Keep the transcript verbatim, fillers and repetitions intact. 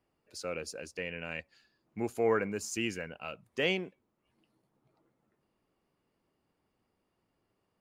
episode as, as Dane and I move forward in this season. Uh, Dane,